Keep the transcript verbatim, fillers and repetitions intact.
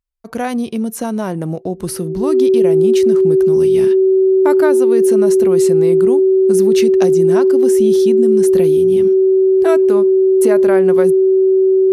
По крайне эмоциональному опусу в блоге иронично хмыкнула я. Оказывается, настройся на игру звучит одинаково с ехидным настроением. А то театрально воздействие